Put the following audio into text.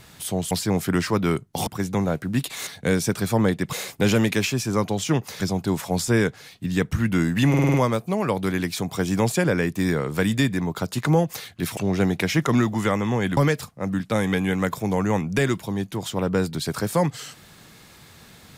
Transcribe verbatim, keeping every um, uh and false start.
Son Français ont fait le choix de président de la République. Euh, cette réforme a été n'a jamais caché ses intentions. Présentée aux Français il y a plus de huit mois maintenant, lors de l'élection présidentielle, elle a été validée démocratiquement. Les Français n'ont jamais caché, comme le gouvernement, et le remettre un bulletin Emmanuel Macron dans l'urne dès le premier tour sur la base de cette réforme.